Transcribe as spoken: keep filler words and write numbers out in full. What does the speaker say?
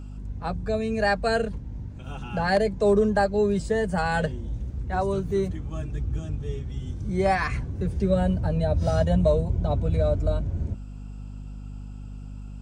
Upcoming wrapper direct तोडून टाकू विषय झाड. क्या बोलते या फिफ्टी वन आणि आपला आर्यन भाऊ दापोली गावातला.